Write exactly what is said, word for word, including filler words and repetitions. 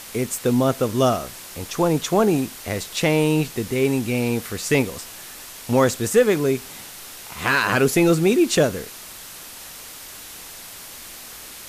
it's the month of love, and twenty twenty has changed the dating game for singles. More specifically, how, how do singles meet each other?